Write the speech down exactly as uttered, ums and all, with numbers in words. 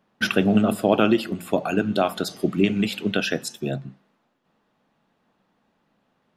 Anstrengungen erforderlich, und vor allem darf das Problem nicht unterschätzt werden.